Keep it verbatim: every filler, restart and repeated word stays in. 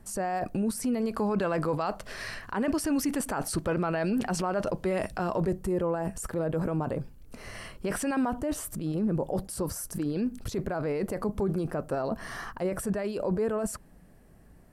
se musí na někoho delegovat, anebo se musíte stát Supermanem a zvládat obě, obě ty role skvěle dohromady. Jak se na mateřství nebo otcovství připravit jako podnikatel a jak se dají obě role